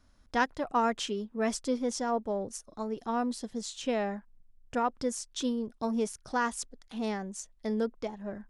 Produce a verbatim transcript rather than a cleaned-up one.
Doctor Archie rested his elbows on the arms of his chair, dropped his chin on his clasped hands, and looked at her.